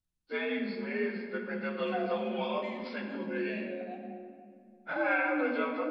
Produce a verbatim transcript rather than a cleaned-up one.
seis meses, dependendo da lesão, um ano sem poder ir. É, não adianta